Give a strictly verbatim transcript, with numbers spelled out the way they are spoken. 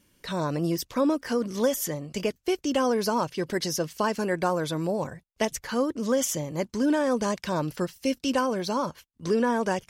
dot com and use promo code LISTEN to get fifty dollars off your purchase of five hundred dollars or more. That's code LISTEN at Blue Nile dot com for fifty dollars off. Blue Nile dot